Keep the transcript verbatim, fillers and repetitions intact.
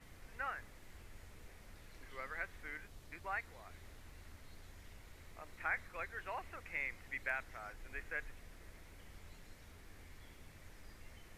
None. Whoever has food, do likewise. Um, tax collectors also came to be baptized, and they said,